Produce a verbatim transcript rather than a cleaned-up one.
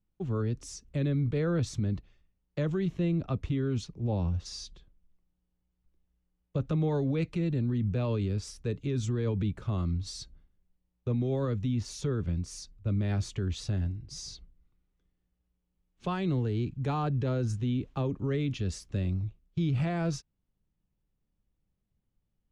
over. It's an embarrassment. Everything appears lost. But the more wicked and rebellious that Israel becomes, the more of these servants the master sends. Finally, God does the outrageous thing. He has